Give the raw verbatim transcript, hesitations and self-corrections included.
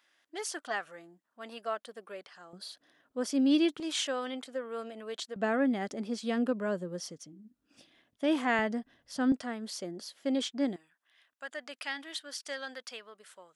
Mister Clavering, when he got to the great house, was immediately shown into the room in which the baronet and his younger brother were sitting. They had, some time since, finished dinner, but the decanters were still on the table before